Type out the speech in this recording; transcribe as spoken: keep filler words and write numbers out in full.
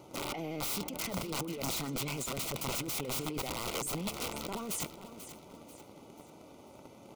آه فيك تخبريهولي عشان نجهز وصفة الضيوف اللي جولي ده بعد إذنك؟ طبعا